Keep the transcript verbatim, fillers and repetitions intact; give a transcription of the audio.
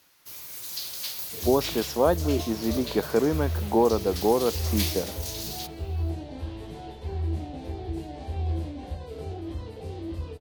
После свадьбы из великих рынок города город Питер.